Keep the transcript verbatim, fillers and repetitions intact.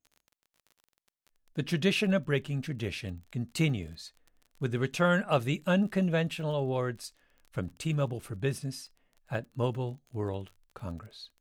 The tradition of breaking tradition continues with the return of the unconventional awards from T-Mobile for Business at Mobile World Congress.